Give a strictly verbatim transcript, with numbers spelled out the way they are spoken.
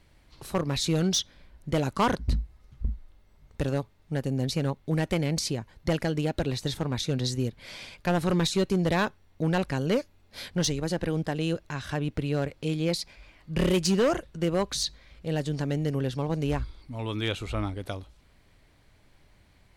formacions de la cort. Perdó, una tendència no, una tenència d'alcaldia per les tres formacions, és a dir, cada formació tindrà un alcalde. No sé, jo vaig a preguntar-li a Javi Prior, ell és regidor de Vox en l'Ajuntament de Nules. Molt bon dia. Molt bon dia, Susana, què tal?